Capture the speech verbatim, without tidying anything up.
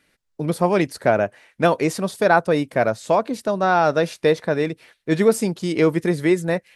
Um dos meus favoritos, cara. Não, esse Nosferatu aí, cara, só a questão da, da estética dele. Eu digo assim, que eu vi três vezes, né?